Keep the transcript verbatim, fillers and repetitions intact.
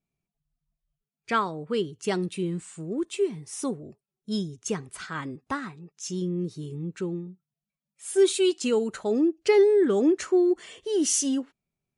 赵魏将军伏卷宿，亦将惨淡经营中。思须九重真龙出，一夕